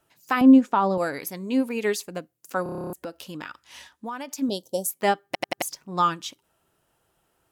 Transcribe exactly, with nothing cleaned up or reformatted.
find new followers and new readers for the for when this book came out. Wanted to make this the best launch